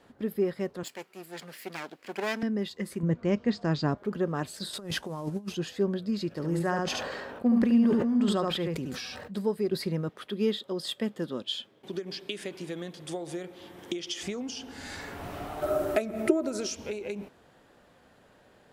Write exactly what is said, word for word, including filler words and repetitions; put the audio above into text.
Prevê retrospectivas no final do programa, mas a Cinemateca está já a programar sessões com alguns dos filmes digitalizados, cumprindo um dos objetivos: devolver o cinema português aos espectadores. Podermos efetivamente devolver estes filmes em todas as... Em